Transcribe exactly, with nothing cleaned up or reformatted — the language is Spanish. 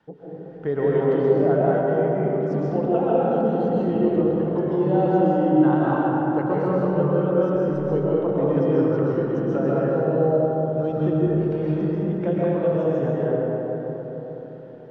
Pero entonces a nadie les importa, ellos siguen otras comidas y nada. Ya cuando son más grandes sí se puede compartir eso, pero sí que o sea, ya no, no entienden ni qué significa la necesidad.